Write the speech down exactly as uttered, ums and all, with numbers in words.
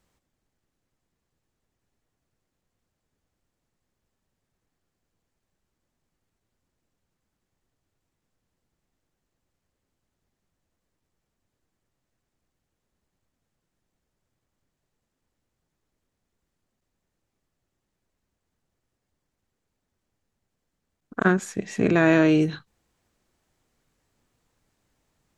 Ah, sí, sí, la he oído.